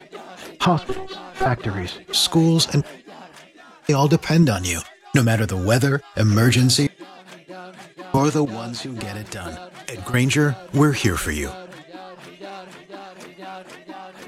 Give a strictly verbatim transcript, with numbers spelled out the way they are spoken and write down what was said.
factories, schools, and they all depend on you, no matter the weather, emergency, or the ones who get it done. At Grainger, we're here for you.